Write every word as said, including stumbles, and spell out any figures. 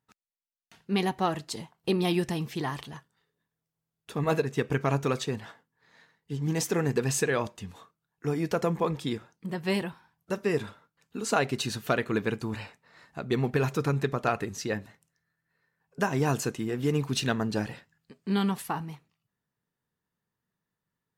Me la porge e mi aiuta a infilarla. Tua madre ti ha preparato la cena. Il minestrone deve essere ottimo. L'ho aiutata un po' anch'io. Davvero? Davvero. Lo sai che ci so fare con le verdure. Abbiamo pelato tante patate insieme. Dai, alzati e vieni in cucina a mangiare. Non ho fame.